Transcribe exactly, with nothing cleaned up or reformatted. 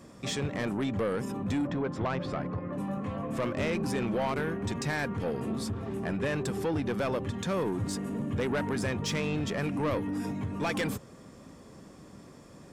and rebirth due to its life cycle. From eggs in water to tadpoles, and then to fully developed toads, they represent change and growth. Like in